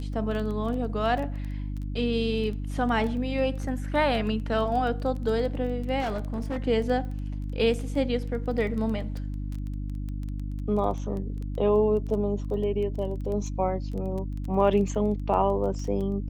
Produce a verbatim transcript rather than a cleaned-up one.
A gente tá morando longe agora. E são mais de mil e oitocentos quilômetros. Então eu tô doida pra viver ela. Com certeza esse seria o superpoder do momento. Nossa, eu também escolheria o teletransporte, meu. Eu moro em São Paulo, assim,